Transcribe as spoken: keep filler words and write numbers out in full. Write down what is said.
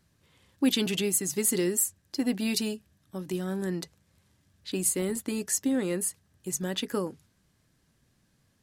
which introduces visitors to the beauty of the island. She says the experience is magical.